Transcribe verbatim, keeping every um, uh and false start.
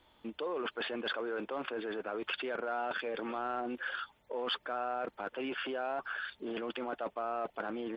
todos los presidentes que ha habido entonces, desde David Sierra, Germán, Óscar, Patricia, y la última etapa para mí